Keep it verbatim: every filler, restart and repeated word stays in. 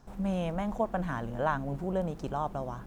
เมย์แม่งโคตรปัญหาเหลือรังมึงพูดเรื่องนี้กี่รอบแล้ววะ